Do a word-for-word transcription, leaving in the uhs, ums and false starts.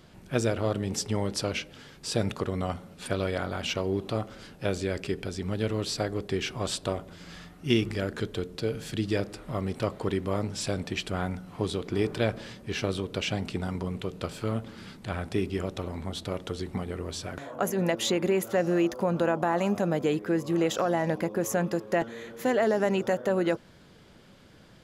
ezerharmincnyolcas Szent Korona felajánlása óta ez jelképezi Magyarországot, és azt a éggel kötött frigyet, amit akkoriban Szent István hozott létre, és azóta senki nem bontotta föl, tehát égi hatalomhoz tartozik Magyarország. Az ünnepség résztvevőit Kondora Bálint, a megyei közgyűlés alelnöke köszöntötte, felelevenítette, hogy a